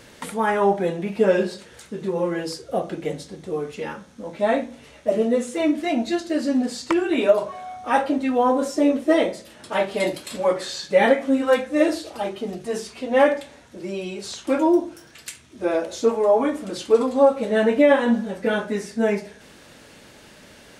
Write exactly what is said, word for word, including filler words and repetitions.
fly open because the door is up against the door jamb, okay? And in the same thing, just as in the studio, I can do all the same things. I can work statically like this. I can disconnect the swivel, the silver O-ring from the swivel hook, and then again, I've got this nice